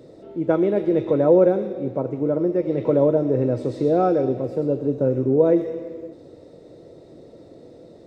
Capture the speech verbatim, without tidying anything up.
Y también a quienes colaboran, y particularmente a quienes colaboran desde la sociedad, la Agrupación de Atletas del Uruguay,